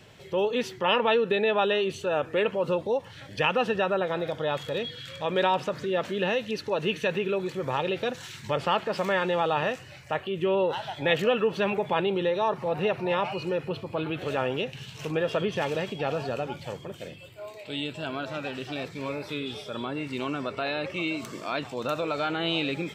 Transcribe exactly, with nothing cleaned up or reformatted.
तो इस प्राणवायु देने वाले इस पेड़ पौधों को ज़्यादा से ज़्यादा लगाने का प्रयास करें। और मेरा आप सबसे ये अपील है कि इसको अधिक से अधिक लोग इसमें भाग लेकर, बरसात का समय आने वाला है, ताकि जो नेचुरल रूप से हमको पानी मिलेगा और पौधे अपने आप उसमें पुष्प पल्लवित हो जाएंगे। तो मेरे सभी से आग्रह है कि ज़्यादा से ज़्यादा वृक्षारोपण करें। तो ये थे हमारे साथ एडिशनल एसपी महोदय श्री शर्मा जी, जिन्होंने बताया कि आज पौधा तो लगाना ही है, लेकिन